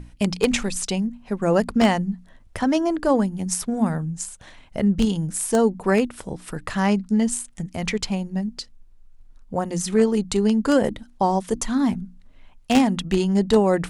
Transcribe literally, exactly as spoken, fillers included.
and interesting, heroic men, coming and going in swarms, and being so grateful for kindness and entertainment. One is really doing good all the time, and being adored